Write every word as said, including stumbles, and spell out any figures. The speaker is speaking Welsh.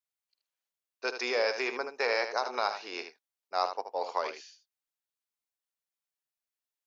Dydy e ddim yn deg arna hi na'r bobl chwaith.